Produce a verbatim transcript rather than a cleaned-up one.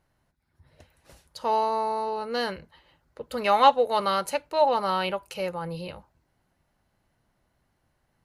저는 보통 영화 보거나 책 보거나 이렇게 많이 해요.